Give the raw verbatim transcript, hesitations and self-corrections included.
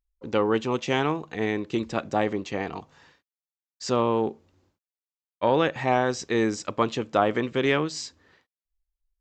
the original channel and King Tut Diving channel. So all it has is a bunch of dive-in videos.